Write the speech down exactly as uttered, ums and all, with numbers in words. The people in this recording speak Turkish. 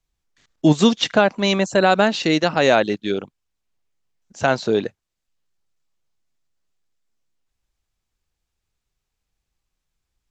Uzuv çıkartmayı mesela ben şeyde hayal ediyorum. Sen söyle.